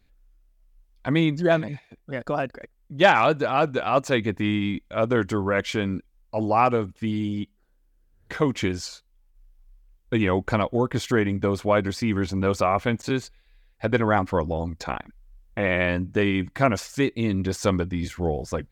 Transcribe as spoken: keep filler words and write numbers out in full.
I mean, yeah, yeah. Go ahead, Greg. Yeah, I'd, I'd, I'll take it the other direction. A lot of the coaches, you know, kind of orchestrating those wide receivers and those offenses have been around for a long time. And they've kind of fit into some of these roles. Like